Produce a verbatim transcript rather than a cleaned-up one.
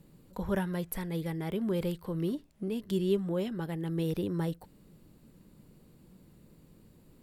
Kũhũra maita na igana rĩmwe rĩa ikũmi nĩ ngiri ĩmwe magana merĩ ma ikũmi.